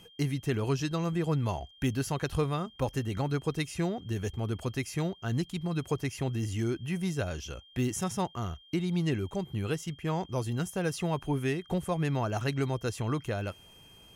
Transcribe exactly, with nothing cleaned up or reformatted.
éviter le rejet dans l'environnement. P deux cent quatre-vingts, porter des gants de protection, des vêtements de protection, un équipement de protection des yeux, du visage. P cinq cent un, éliminer le contenu récipient dans une installation approuvée conformément à la réglementation locale.